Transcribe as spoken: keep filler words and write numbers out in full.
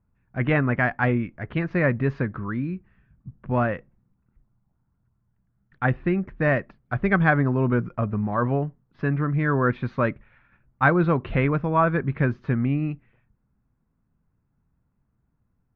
again, like I, I, I can't say I disagree, but I think that I think I'm having a little bit of the Marvel syndrome here, where it's just like I was okay with a lot of it because to me,